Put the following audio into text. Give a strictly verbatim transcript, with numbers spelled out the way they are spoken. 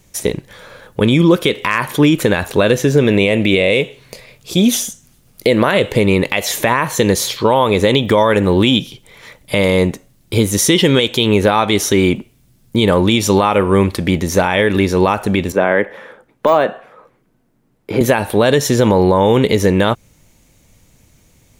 When you look at athletes and athleticism in the N B A, he's, in my opinion, as fast and as strong as any guard in the league. And his decision making is obviously, you know, leaves a lot of room to be desired, leaves a lot to be desired. But his athleticism alone is enough